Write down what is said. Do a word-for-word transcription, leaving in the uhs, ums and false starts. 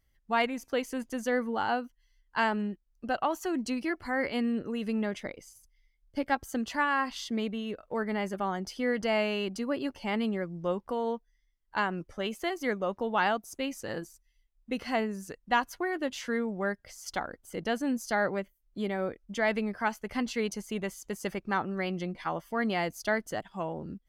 why these places deserve love. Um, but also do your part in leaving no trace. Pick up some trash, maybe organize a volunteer day, do what you can in your local um, places, your local wild spaces, because that's where the true work starts. It doesn't start with, you know, driving across the country to see this specific mountain range in California. It starts at home.